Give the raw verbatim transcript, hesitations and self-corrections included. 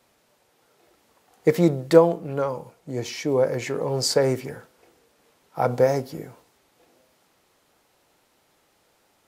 If you don't know Yeshua as your own Savior, I beg you,